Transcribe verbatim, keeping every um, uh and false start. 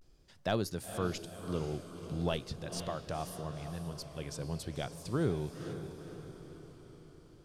That was the first little light that sparked off for me. And then once, like I said, once we got through,